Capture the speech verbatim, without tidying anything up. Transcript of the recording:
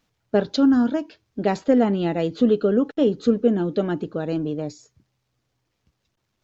Pertsona horrek gaztelaniara itzuliko luke itzulpen automatikoaren bidez.